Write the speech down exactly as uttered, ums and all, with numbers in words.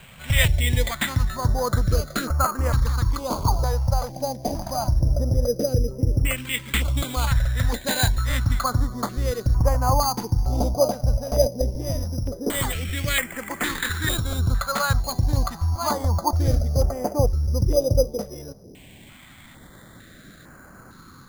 Или вокруг на свободу, без без таблетка согрел. Ставит старый сан тупо, земли из армии через семь месяцев дыма. И мусора эти по жизни звери. Дай на лапу, или годятся железные двери. Без сожаления убиваемся бутылки сыры и застываем посылки. Свои в бутылки годы идут, но в деле только пили.